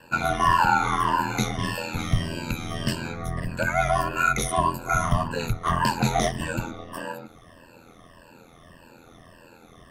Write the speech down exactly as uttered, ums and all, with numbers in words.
And girl, I'm so proud that I have you.